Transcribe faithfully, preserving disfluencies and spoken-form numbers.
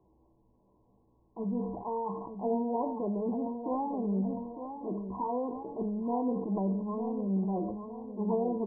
I just ask and love them as a friend, like pirates and moments of my brain, like where the